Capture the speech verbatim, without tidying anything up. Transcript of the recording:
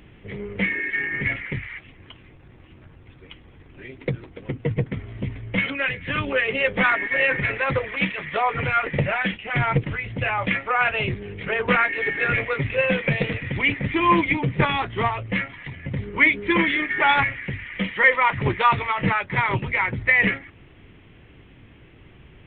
two ninety-two, where hip-hop lives. Another week of dogging out dot com Freestyle Fridays. Dre Rock in the building. What's good, man? Week two, Utah drop. Week two, Utah. Dre Rock with dogging out dot com. We got static.